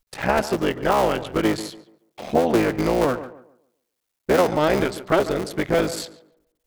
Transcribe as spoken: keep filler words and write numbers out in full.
tacitly acknowledged, but he's wholly ignored. They don't mind his presence because